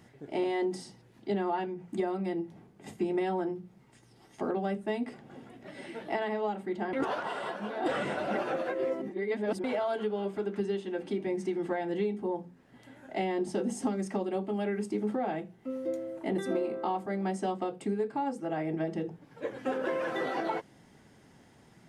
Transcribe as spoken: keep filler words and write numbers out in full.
And, you know, I'm young and female and fertile, I think. And I have a lot of free time. You're going to be eligible for the position of keeping Stephen Fry in the gene pool. And so this song is called An Open Letter to Stephen Fry. And it's me offering myself up to the cause that I invented.